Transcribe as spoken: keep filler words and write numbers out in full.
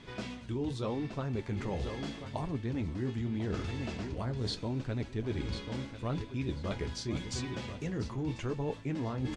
dual zone climate control, auto dimming rear view mirror, wireless phone connectivity, front heated bucket seats, intercooled turbo inline